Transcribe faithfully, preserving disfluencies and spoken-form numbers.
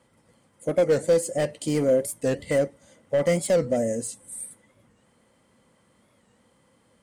Photographers add keywords that help potential buyers.